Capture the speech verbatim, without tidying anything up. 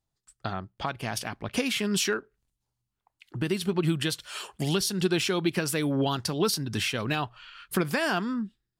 uh, podcast applications, sure. But these people who just listen to the show because they want to listen to the show. Now, for them,